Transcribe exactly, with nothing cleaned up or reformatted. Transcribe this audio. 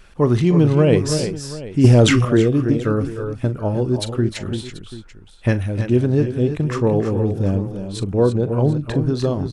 For the human race, he has created the earth and all its creatures, and has given it a control over them subordinate only to his own.